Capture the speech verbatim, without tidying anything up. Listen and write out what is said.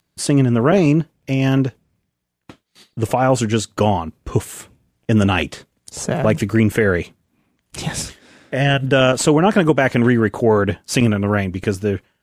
Singing in the Rain, and the files are just gone, poof, in the night. Sad. Like the Green Fairy. Yes. And uh, so we're not going to go back and re-record Singing in the Rain because the